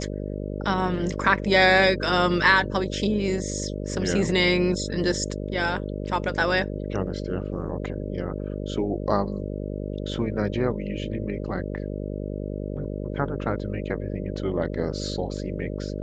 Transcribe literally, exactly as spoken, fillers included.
um, crack the egg, um, add probably cheese, some Yeah. seasonings, and just yeah, chop it up that way. Kind of stir fry. Okay. Yeah. So um, so in Nigeria we usually make like we, we kind of try to make everything into like a saucy mix.